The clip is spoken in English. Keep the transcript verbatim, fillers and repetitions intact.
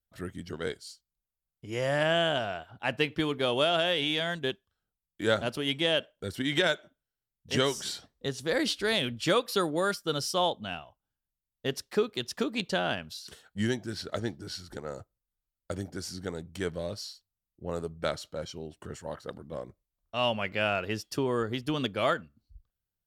Ricky Gervais. Yeah. I think people would go, well, hey, he earned it. Yeah. That's what you get. That's what you get. Jokes. It's, it's very strange. Jokes are worse than assault now. It's kook. It's kooky times. You think this? I think this is gonna. I think this is gonna give us one of the best specials Chris Rock's ever done. Oh my God, his tour. He's doing the Garden.